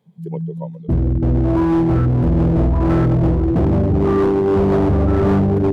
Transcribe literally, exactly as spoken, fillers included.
è molto comodo.